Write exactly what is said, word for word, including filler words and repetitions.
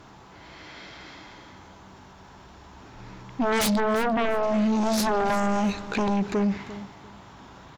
Между небом и землей клипы.